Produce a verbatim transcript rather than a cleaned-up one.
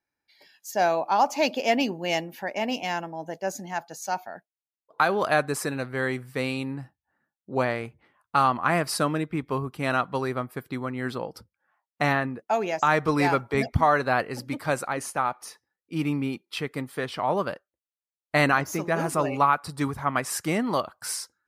So I'll take any win for any animal that doesn't have to suffer. I will add this in a very vain way. Um, I have so many people who cannot believe I'm fifty-one years old. And oh, yes. I believe yeah. a big part of that is because I stopped eating meat, chicken, fish, all of it. And I Absolutely. think that has a lot to do with how my skin looks.